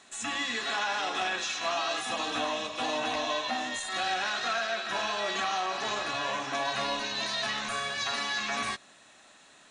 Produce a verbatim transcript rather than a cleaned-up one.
Сіре леща золотого, з тебе коня вороного.